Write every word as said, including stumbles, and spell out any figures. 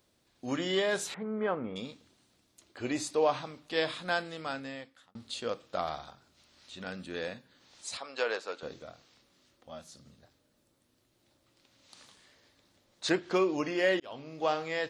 우리의 생명이 그리스도와 함께 하나님 안에 감추었다. 지난주에 삼 절에서 저희가 보았습니다. 즉 그 우리의 영광의